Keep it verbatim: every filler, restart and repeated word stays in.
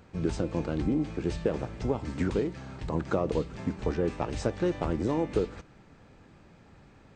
de Saint-Quentin-de-Vignes que j'espère va pouvoir durer dans le cadre du projet Paris Saclay par exemple.